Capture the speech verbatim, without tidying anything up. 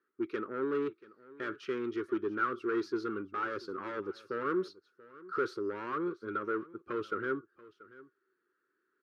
We can only have change if we denounce racism and bias in all of its forms. Chris Long, another post from him,